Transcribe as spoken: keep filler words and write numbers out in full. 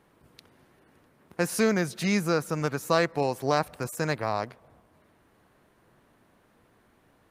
As soon as Jesus and the disciples left the synagogue,